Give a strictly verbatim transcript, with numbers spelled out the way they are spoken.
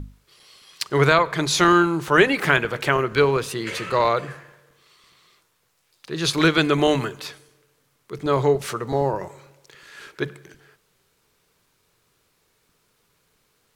And without concern for any kind of accountability to God, they just live in the moment with no hope for tomorrow. But